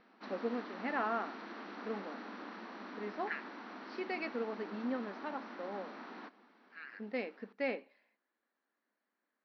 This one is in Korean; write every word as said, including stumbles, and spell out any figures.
적용을 좀 해라 그런 거야. 그래서 시댁에 들어가서 이 년을 살았어. 근데 그때